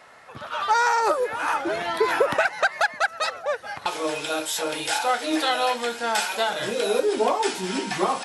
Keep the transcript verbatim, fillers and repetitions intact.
Roll up, shorty. Start, can you start over, Connor? Yeah, what's wrong with you? You drunk.